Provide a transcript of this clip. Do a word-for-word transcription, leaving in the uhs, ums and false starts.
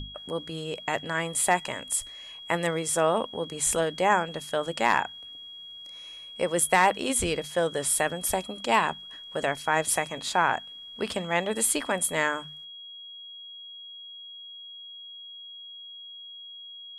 will be at nine seconds, and the result will be slowed down to fill the gap. It was that easy to fill this seven second gap with our five second shot. We can render the sequence now.